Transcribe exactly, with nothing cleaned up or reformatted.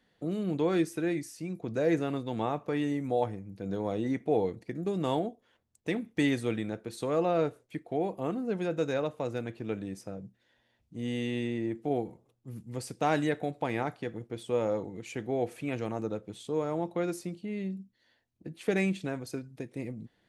um, dois, três, cinco, dez anos no mapa e morre, entendeu? Aí, pô, querendo ou não, tem um peso ali, né? A pessoa, ela ficou anos da vida dela fazendo aquilo ali, sabe? E, pô, você tá ali acompanhar que a pessoa chegou ao fim a jornada da pessoa é uma coisa assim que é diferente, né? Você tem, tem-